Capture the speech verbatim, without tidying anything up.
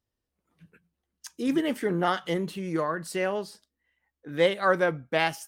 even if you're not into yard sales, they are the best